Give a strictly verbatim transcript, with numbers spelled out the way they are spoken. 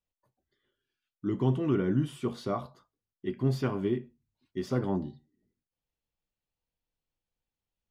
Le canton de la Luz-sur-Sarthe est conservé et s'agrandit.